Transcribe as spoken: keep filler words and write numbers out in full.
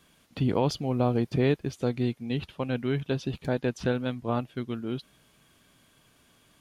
Die Osmolarität ist dagegen nicht von der Durchlässigkeit der Zellmembran für gelöst.